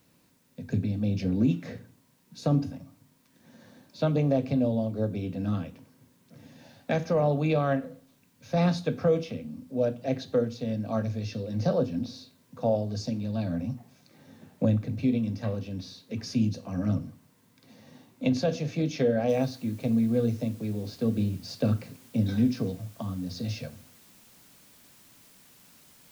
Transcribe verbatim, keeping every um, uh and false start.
It could be a major leak, something. Something that can no longer be denied. After all, we are fast approaching what experts in artificial intelligence call the singularity, when computing intelligence exceeds our own. In such a future, I ask you, can we really think we will still be stuck in neutral on this issue?